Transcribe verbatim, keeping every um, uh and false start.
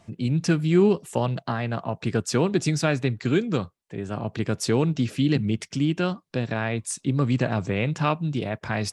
ein Interview von einer Applikation bzw. dem Gründer dieser Applikation, die viele Mitglieder bereits immer wieder erwähnt haben. Die App heißt